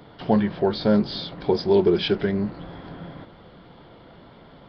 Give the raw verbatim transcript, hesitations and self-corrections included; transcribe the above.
twenty-four cents plus a little bit of shipping.